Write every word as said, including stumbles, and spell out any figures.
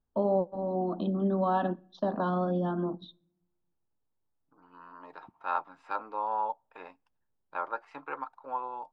o en un lugar cerrado, digamos? Mm, Mira, estaba pensando, eh, la verdad que siempre es más cómodo